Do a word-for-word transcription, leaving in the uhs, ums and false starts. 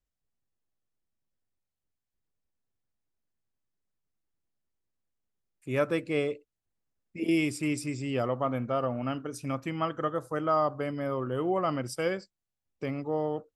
Fíjate que sí, sí, sí, sí, ya lo patentaron. Una empresa, si no estoy mal, creo que fue la B M W o la Mercedes. Tengo